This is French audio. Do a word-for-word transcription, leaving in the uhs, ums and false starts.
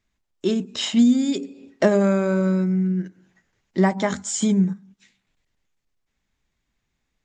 Et puis, euh, la carte SIM.